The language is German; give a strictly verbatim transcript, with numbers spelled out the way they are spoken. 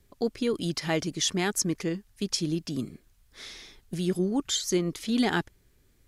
opioidhaltige Schmerzmittel wie Tilidin. Wie Ruth sind viele Ab